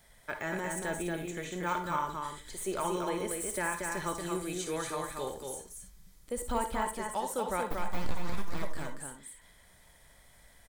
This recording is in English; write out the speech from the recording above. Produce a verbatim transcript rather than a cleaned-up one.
at m s w nutrition dot com to see all the latest stats to help you reach your health goals. This podcast is also brought to you by Outcomes.